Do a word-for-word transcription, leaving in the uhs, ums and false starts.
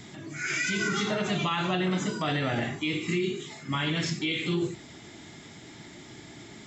ठीक उसी तरह से बाद वाले में से पहले वाला है ए थ्री माइनस ए टू